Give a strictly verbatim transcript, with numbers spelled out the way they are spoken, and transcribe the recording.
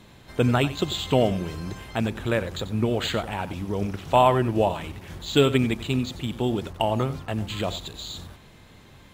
The Knights of Stormwind and the clerics of Norcia Abbey roamed far and wide, serving the king's people with honor and justice.